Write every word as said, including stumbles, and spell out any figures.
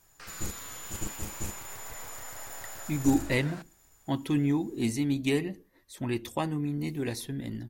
Hugo M, Antonio et Zé Miguel sont les trois nominés de la semaine.